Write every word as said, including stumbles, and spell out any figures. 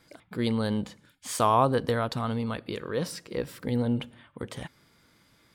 Greenland saw that their autonomy might be at risk if Greenland were to